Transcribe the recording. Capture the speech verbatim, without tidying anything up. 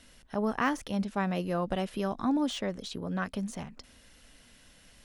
I will ask Aunt if I may go, but I feel almost sure that she will not consent.